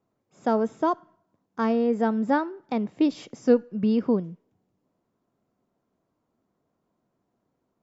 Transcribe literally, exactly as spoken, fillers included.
soursop Air Zam Zam and fish soup bee hoon